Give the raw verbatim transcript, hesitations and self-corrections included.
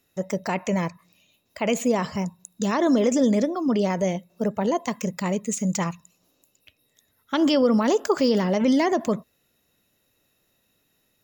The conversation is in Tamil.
அதற்கு காட்டினார். கடைசியாக யாரும் எளிதில் நெருங்க முடியாத ஒரு பள்ளத்தாக்கிற்கு அழைத்து சென்றார். அங்கே ஒரு மலைக்குகையில் அளவில்லாத பொற்